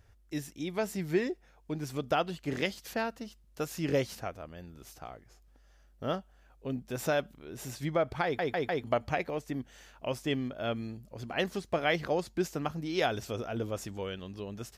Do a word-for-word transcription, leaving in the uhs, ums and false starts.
ist eh, was sie will und es wird dadurch gerechtfertigt, dass sie recht hat am Ende des Tages. Ne? Und deshalb ist es wie bei Pike. Pike. Bei Pike aus dem, aus dem, ähm, aus dem Einflussbereich raus bist, dann machen die eh alles, was, alle, was sie wollen und so. Und das,